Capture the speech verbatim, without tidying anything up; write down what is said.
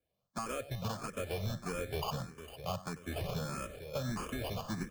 Παρά την προκαταβολή του έδωσαν, απέκτησαν ανοιχτές